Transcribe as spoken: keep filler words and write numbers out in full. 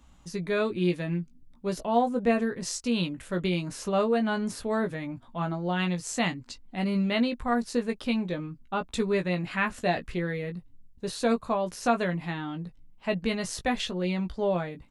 ago even, was all the better esteemed for being slow and unswerving on a line of scent, and in many parts of the kingdom, up to within half that period, the so-called southern hound had been especially employed.